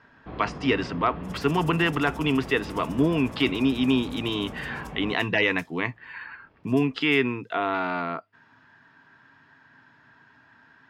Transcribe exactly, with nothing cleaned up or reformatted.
Pasti ada sebab. Semua benda berlaku ni mesti ada sebab. Mungkin ini ini ini ini andaian aku eh. Mungkin uh,